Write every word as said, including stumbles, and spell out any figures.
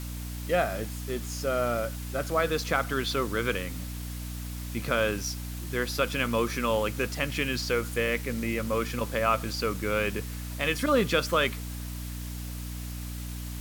Yeah, it's it's uh, that's why this chapter is so riveting, because there's such an emotional, like the tension is so thick and the emotional payoff is so good, and it's really just like